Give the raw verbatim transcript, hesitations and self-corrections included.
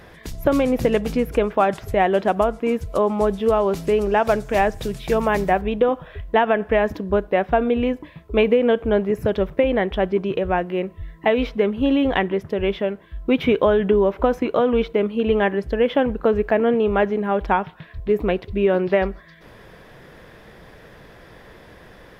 So many celebrities came forward to say a lot about this. Omojua was saying love and prayers to Chioma and Davido, love and prayers to both their families. May they not know this sort of pain and tragedy ever again. I wish them healing and restoration, which we all do. Of course, we all wish them healing and restoration because we can only imagine how tough this might be on them.